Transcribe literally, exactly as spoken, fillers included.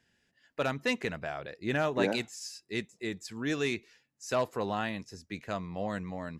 but I'm thinking about it, you know, like yeah. it's, it's, it's really self-reliance has become more and more